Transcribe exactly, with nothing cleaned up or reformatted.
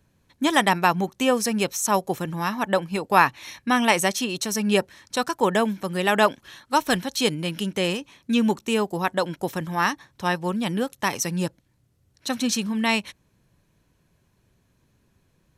nhất là đảm bảo mục tiêu doanh nghiệp sau cổ phần hóa hoạt động hiệu quả, mang lại giá trị cho doanh nghiệp, cho các cổ đông và người lao động, góp phần phát triển nền kinh tế như mục tiêu của hoạt động cổ phần hóa, thoái vốn nhà nước tại doanh nghiệp. Trong chương trình hôm nay,